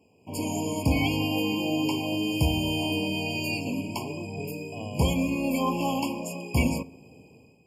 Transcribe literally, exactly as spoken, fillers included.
When your heart